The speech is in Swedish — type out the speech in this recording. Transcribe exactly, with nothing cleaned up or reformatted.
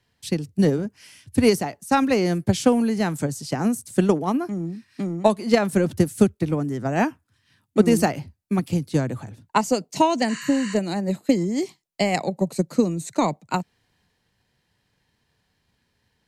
skilt nu. För det är så här, Samla är en personlig jämförelsetjänst för lån. Mm, mm. Och jämför upp till fyrtio långivare. Och mm. det är så här, man kan inte göra det själv. Alltså ta den tiden och energi eh, och också kunskap att